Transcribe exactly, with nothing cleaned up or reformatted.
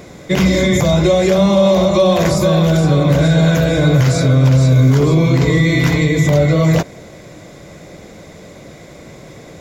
فدای آقا سلام حسن روحی فدای